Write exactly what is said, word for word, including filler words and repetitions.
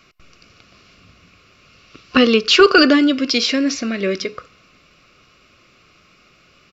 Полечу когда-нибудь еще на самолетик.